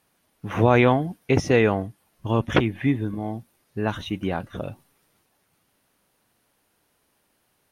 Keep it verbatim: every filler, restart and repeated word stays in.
Voyons, essayons, reprit vivement l'archidiacre.